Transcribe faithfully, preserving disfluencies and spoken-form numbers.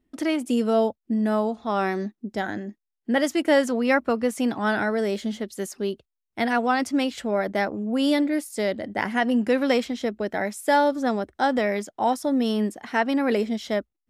Today's Devo, no harm done. And that is because we are focusing on our relationships this week. And I wanted to make sure that we understood that having good relationship with ourselves and with others also means having a relationship